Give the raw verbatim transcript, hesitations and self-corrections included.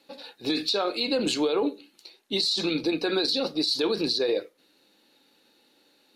d netta i d amezwaru i yeslemden tamaziɣt di tesdawit n Zzayer.